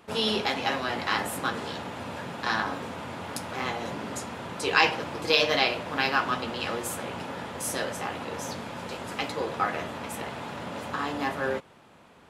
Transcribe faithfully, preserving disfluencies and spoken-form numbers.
and the other one as Mommy Me. Um, and dude, I the day that I when I got Mommy Me, I was like so ecstatic. It was ridiculous. I told Arda, I said, if I never